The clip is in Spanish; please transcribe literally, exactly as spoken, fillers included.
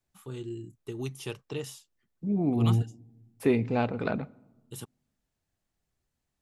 fue el The Witcher tres. ¿Lo Uh, conoces? sí, claro, claro. Ese